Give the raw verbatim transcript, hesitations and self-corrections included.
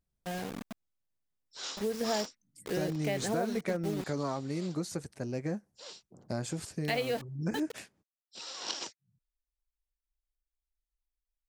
جوزها آه، استني، كان مش ده هو ما اللي كان كانوا بيحبوش. عاملين جثة في التلاجة؟ انا شفت. ايوه.